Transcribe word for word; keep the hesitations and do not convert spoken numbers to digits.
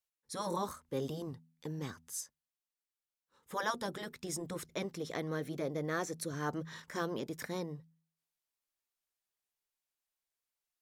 So roch Berlin im März. Vor lauter Glück, diesen Duft endlich einmal wieder in der Nase zu haben, kamen ihr die Tränen.